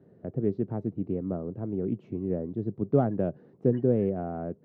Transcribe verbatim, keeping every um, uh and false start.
呃，特别是帕斯提联盟，他们有一群人就是不断的针对呃